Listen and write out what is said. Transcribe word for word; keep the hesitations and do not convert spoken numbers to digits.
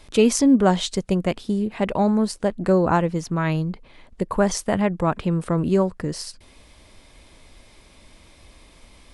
Jason blushed to think that he had almost let go out of his mind the quest that had brought him from Iolcus.